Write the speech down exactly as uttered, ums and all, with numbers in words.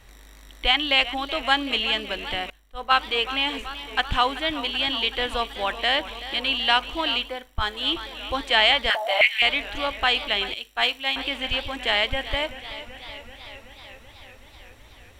Ten lakh हो तो one million बनता है। तो अब आप देख लें a thousand million litres of water यानी लाखों लीटर पानी पहुंचाया जाता है कैरिड थ्रू अ पाइपलाइन, एक पाइपलाइन के जरिए पहुंचाया जाता है